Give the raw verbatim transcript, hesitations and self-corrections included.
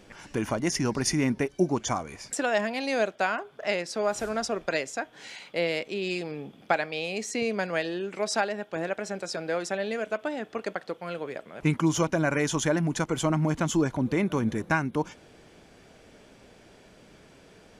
del fallecido presidente Hugo Chávez. Si lo dejan en libertad, eso va a ser una sorpresa. Eh, y para mí, si Manuel Rosales, después de la presentación de hoy, sale en libertad, pues es porque pactó con el gobierno. Incluso hasta en las redes sociales muchas personas muestran su descontento. Entre tanto,